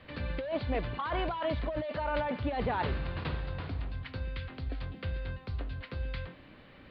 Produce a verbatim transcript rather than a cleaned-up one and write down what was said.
देश में भारी बारिश को लेकर अलर्ट किया जारी।